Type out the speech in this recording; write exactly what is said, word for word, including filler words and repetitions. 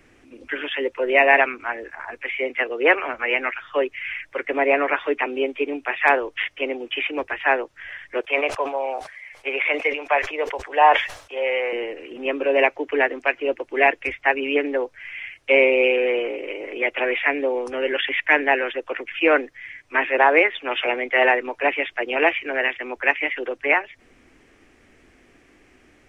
incluso se le podía dar a, al, al presidente del gobierno, a Mariano Rajoy, porque Mariano Rajoy también tiene un pasado, tiene muchísimo pasado, lo tiene como dirigente de un partido popular eh, y miembro de la cúpula de un partido popular que está viviendo eh, y atravesando uno de los escándalos de corrupción más graves, no solamente de la democracia española, sino de las democracias europeas.